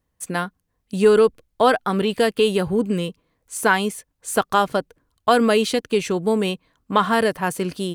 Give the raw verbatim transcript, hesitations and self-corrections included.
نا یورپ اور امریکا کے یہود نے سائنس، ثقافت اور معیشت کے شعبوں میں مہارت حاصل کی۔